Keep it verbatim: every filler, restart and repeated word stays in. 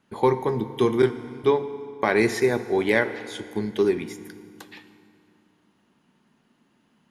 El mejor conductor del mundo parece apoyar su punto de vista.